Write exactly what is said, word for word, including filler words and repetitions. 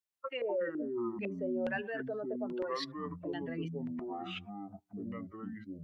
que, que el señor Alberto no te contó eso en la entrevista.